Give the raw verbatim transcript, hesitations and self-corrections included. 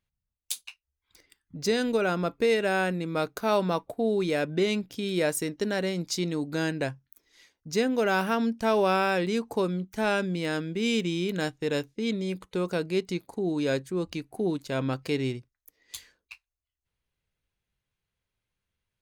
Jengo la Mapera ni makao makuu ya benki ya Centenary nchini Uganda. Jengo la Hamu Tower liko mita mia mbili na thelathini kutoka geti kuu ya chuo kikuu cha Makerere.